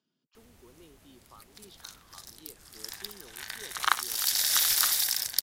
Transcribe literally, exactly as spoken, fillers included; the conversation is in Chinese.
中国内地房地产行业和金融业的业务。